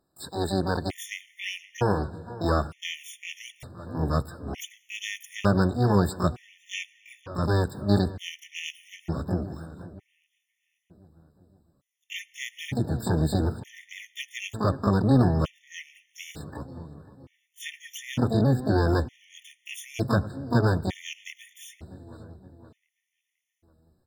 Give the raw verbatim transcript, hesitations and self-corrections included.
esimerkiksi ja ovat elämän iloista taneet virittävät kuuleen. Kehityksellisin kappale minulle jokin yhtyeelle, että tämänkin